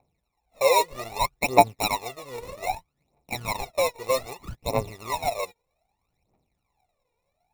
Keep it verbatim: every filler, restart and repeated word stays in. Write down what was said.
l'emperador de Núbia, amb la resta de colonis que residien a Roma.